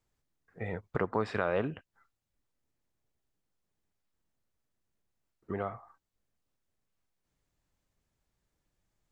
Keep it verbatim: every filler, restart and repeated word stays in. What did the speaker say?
Eh, pero puede ser Adele. Mira,